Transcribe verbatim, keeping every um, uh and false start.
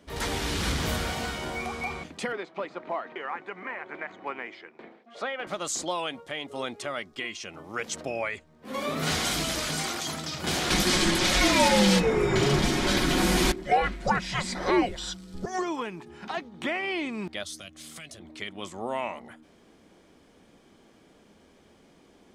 Tear this place apart. Here, I demand an explanation. Save it for the slow and painful interrogation, rich boy. My precious house! Ruined! Again! Guess that Fenton kid was wrong.